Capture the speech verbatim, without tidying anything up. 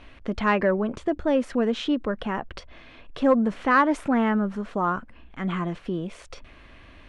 The tiger went to the place where the sheep were kept, killed the fattest lamb of the flock, and had a feast.